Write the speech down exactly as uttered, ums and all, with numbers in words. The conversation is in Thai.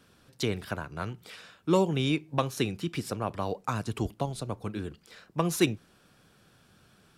เจนขนาดนั้นโลกนี้บางสิ่งที่ผิดสำหรับเราอาจจะถูกต้องสำหรับคนอื่นบางสิ่ง